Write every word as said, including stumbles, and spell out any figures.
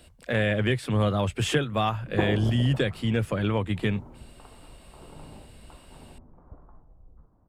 af virksomheder, der jo specielt var øh, lige da Kina for alvor gik ind.